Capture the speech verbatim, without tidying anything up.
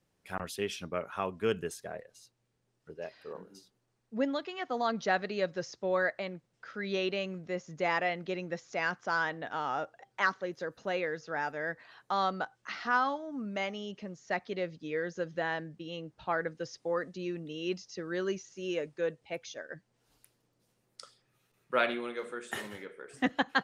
conversation about how good this guy is or that girl is. When looking at the longevity of the sport and creating this data and getting the stats on uh, athletes or players rather, um, how many consecutive years of them being part of the sport do you need to really see a good picture? Brian, you want to go first? Or you want me to go first?